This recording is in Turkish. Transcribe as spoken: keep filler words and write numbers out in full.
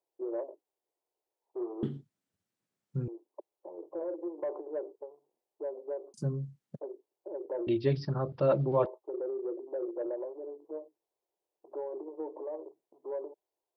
Yine. Hı. Hı. Her gün bakacaksın. Yazacaksın. Diyeceksin. Hatta bu artistleri üzerinde izlemen gerekiyor. Duolingo kullanan, Duolingo